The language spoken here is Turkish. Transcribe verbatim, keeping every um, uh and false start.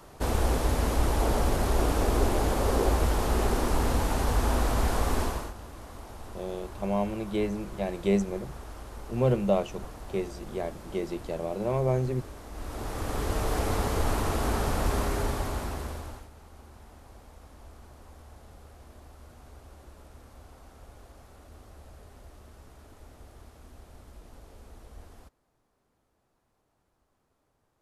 Ee, tamamını gez yani gezmedim. Umarım daha çok gez yer gezecek yer vardır ama bence bir